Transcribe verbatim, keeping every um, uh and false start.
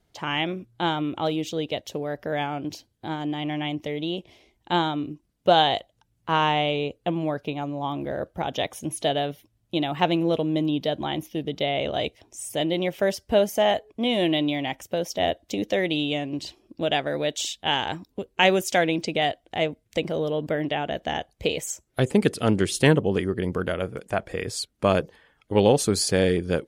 time. Um, I'll usually get to work around uh, nine or nine thirty, um, but I am working on longer projects instead of, you know, having little mini deadlines through the day, like send in your first post at noon and your next post at two thirty and whatever, which uh, I was starting to get, I think, a little burned out at that pace. I think it's understandable that you were getting burned out at that pace, but I will also say that